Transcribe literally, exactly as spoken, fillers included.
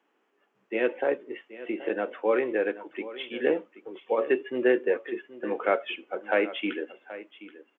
Derzeit ist sie Senatorin der Republik Chile und Vorsitzende der Christendemokratischen Partei Chiles.